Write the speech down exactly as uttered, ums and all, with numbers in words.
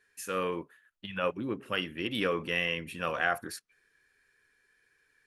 So, you know, we would play video games, you know, after